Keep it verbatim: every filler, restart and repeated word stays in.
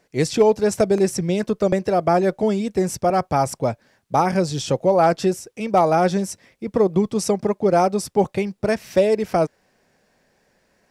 Este outro estabelecimento também trabalha com itens para a Páscoa. Barras de chocolates, embalagens e produtos são procurados por quem prefere fazer